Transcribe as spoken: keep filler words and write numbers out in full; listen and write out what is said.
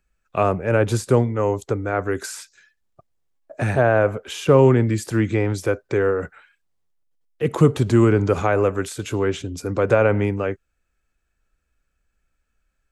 Um, and I just don't know if the Mavericks have shown in these three games that they're equipped to do it in the high leverage situations. And by that, I mean like